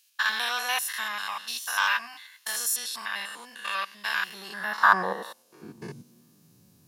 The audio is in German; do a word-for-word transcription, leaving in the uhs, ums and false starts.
Andererseits kann man auch nicht sagen, dass es sich um eine unbedeutende Angelegenheit handelt.